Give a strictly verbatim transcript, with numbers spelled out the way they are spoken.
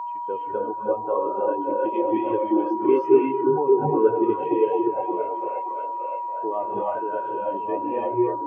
Ко всему хватало задачи пережить такую встречу, можно было перечислять. Главная задача движения